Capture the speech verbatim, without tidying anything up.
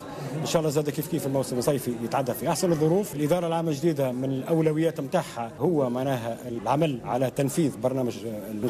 إن شاء الله زاد كيف كيف الموسم الصيفي يتعدى في أحسن الظروف. الإدارة العامة الجديدة من الأولويات متاعها هو معناها العمل على تنفيذ برنامج